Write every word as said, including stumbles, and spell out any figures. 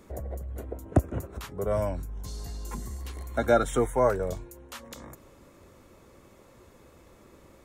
But um, I got it so far, y'all.